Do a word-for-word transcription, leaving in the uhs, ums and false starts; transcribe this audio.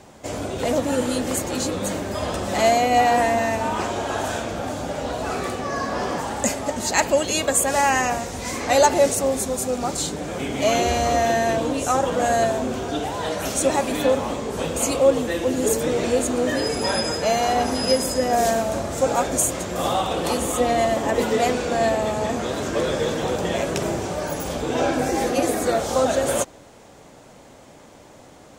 I hope you will visit Egypt. مش عارفه اقول ايه بس انا I love him so so so much. Uh, we are uh, so happy for see all all his his movie. Uh, he is uh, full artist. He is uh, a big man. Uh, he is uh, gorgeous.